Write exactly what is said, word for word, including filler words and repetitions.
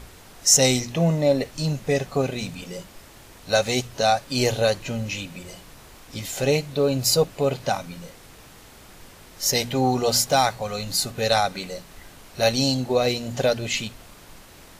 Sei il tunnel impercorribile, la vetta irraggiungibile, il freddo insopportabile. Sei tu l'ostacolo insuperabile, la lingua intraducibile.